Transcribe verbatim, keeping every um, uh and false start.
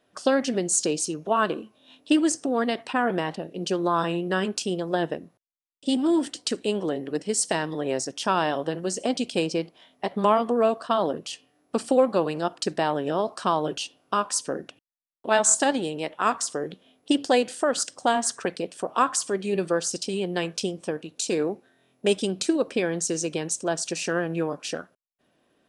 clergyman Stacey Waddy. He was born at Parramatta in July nineteen eleven. He moved to England with his family as a child and was educated at Marlborough College before going up to Balliol College, Oxford. While studying at Oxford, he played first-class cricket for Oxford University in nineteen thirty-two, making two appearances against Leicestershire and Yorkshire.